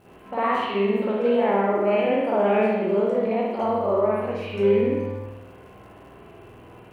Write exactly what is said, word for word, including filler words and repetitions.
Fashion could layer varied colors, reveal the depth of our affection.